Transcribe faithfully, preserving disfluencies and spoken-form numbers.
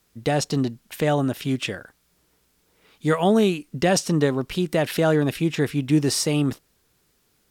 destined to fail in the future. You're only destined to repeat that failure in the future if you do the same.